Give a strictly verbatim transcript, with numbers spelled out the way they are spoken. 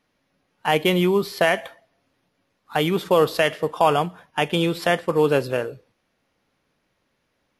I can use set. I use for set for column. I can use set for rows as well.